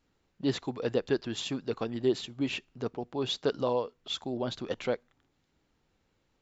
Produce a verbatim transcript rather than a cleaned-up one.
this could be adapted to suit the candidates which the proposed third law school wants to attract